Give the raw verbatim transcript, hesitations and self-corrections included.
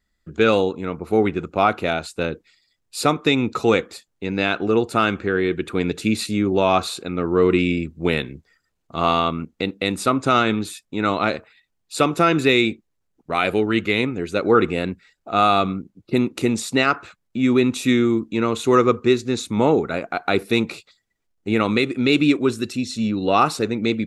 Bill, you know, before we did the podcast, that something clicked in that little time period between the T C U loss and the Rhodey win. Um, and, and sometimes, you know, I, sometimes a rivalry game, there's that word again, um, can, can snap you into, you know, sort of a business mode. I, I, I think, you know, maybe, maybe it was the T C U loss. I think maybe